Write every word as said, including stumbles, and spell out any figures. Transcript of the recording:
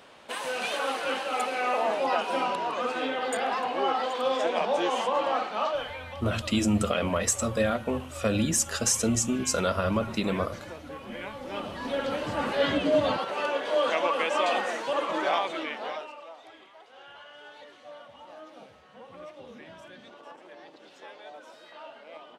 Nach diesen drei Meisterwerken verließ Christensen seine Heimat Dänemark.